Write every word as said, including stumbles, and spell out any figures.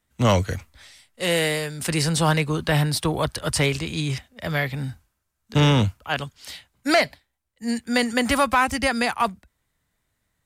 Nå, okay. Øh, fordi sådan så han ikke ud, da han stod og, og talte i American mm. Idol. Men, men, men det var bare det der med at